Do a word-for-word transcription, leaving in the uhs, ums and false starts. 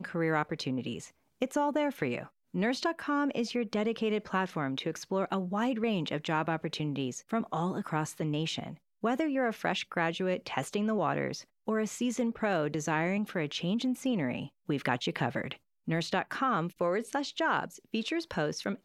career opportunities. It's all there for you. Nurse dot com is your dedicated platform to explore a wide range of job opportunities from all across the nation. Whether you're a fresh graduate testing the waters or a seasoned pro desiring for a change in scenery, we've got you covered. Nurse dot com forward slash jobs features posts from